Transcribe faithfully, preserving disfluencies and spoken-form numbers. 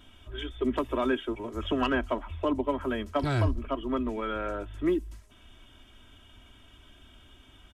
جست نفسر علاش شنو معناها قمح الصلب وقمح العين. قمح الصلب نخرجوا منه السميد